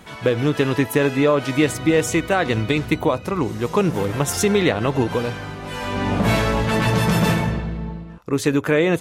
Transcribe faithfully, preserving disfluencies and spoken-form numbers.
Benvenuti al notiziario di oggi di S B S Italian, ventiquattro luglio, con voi Massimiliano Gugole. Russia ed Ucraina